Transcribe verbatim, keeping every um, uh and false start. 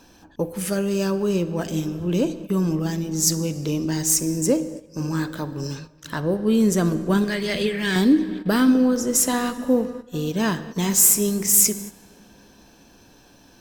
okuva lwe yaweebwa engule y'omulwanirizi w'eddembe asinze mu mwaka guno. Ab'obuyinza mu ggwanga lya Iran baamuwozesaako era n'asingisibwa